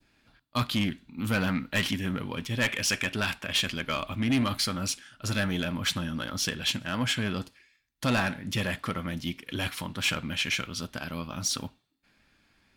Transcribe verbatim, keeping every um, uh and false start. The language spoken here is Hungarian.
Aki velem egy időben volt gyerek, ezeket látta esetleg a, a Minimaxon, az, az remélem most nagyon-nagyon szélesen elmosolyodott. Talán gyerekkorom egyik legfontosabb mesesorozatáról van szó.